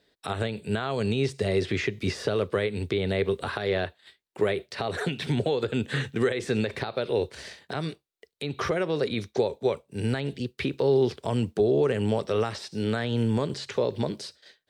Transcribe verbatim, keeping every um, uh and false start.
I think now in these days, we should be celebrating being able to hire great talent more than raising the capital. Um, incredible that you've got, what, ninety people on board in what, the last nine months, twelve months?